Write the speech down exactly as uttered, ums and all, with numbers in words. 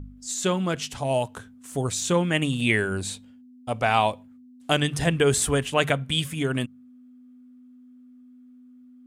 so much talk for so many years about a Nintendo Switch, like a beefier Nintendo